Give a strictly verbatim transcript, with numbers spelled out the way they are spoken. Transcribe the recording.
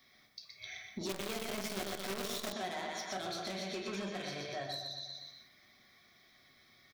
Hi havia tres lectors separats per als tres tipus de targetes.